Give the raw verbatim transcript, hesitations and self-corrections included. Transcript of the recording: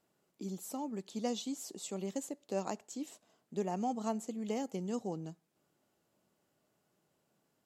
Il semble qu'il agisse sur les récepteurs actifs de la membrane cellulaire des neurones.